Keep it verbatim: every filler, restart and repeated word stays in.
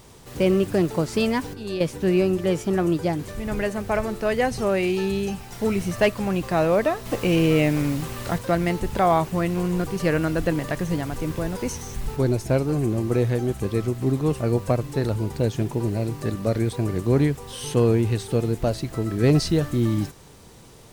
Técnico en cocina y estudio inglés en la Unillana. Mi nombre es Amparo Montoya, soy publicista y comunicadora. Eh, actualmente trabajo en un noticiero en Ondas del Meta que se llama Tiempo de Noticias. Buenas tardes, mi nombre es Jaime Pereiro Burgos, hago parte de la Junta de Acción Comunal del barrio San Gregorio, soy gestor de paz y convivencia y